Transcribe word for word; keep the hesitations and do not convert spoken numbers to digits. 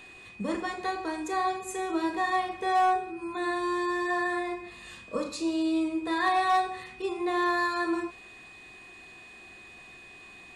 berbantal panjang sebagai teman. Oh cinta yang indah.